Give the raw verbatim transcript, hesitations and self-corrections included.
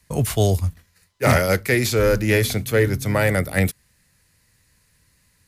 opvolgen. Ja, uh, Kees uh, die heeft zijn tweede termijn aan het eind